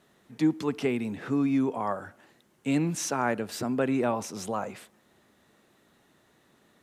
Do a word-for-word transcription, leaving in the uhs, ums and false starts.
duplicating who you are inside of somebody else's life.